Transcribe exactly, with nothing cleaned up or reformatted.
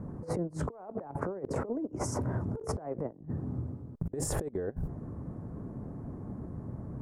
soon scrubbed after its release. Let's dive in. This figure